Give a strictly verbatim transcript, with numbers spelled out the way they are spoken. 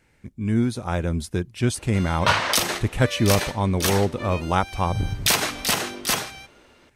news items that just came out to catch you up on the world of laptop